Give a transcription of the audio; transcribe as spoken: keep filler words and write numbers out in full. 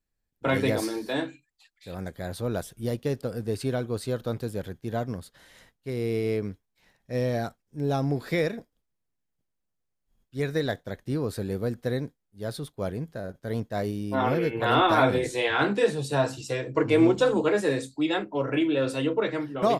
Prácticamente. Ellas se van a quedar solas. Y hay que decir algo cierto antes de retirarnos, que eh, la mujer pierde el atractivo, se le va el tren ya a sus cuarenta, treinta y nueve, cuarenta años. Desde antes, o sea, si se... porque uh-huh. muchas mujeres se descuidan horrible, o sea, yo por ejemplo... No,